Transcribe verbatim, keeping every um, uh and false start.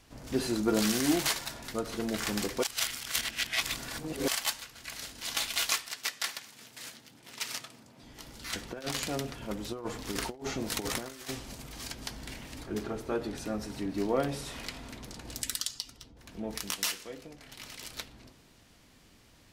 This is brand new. Let's remove from the pipe. Attention, observe precaution for handling electrostatic sensitive device. Motion from the piping.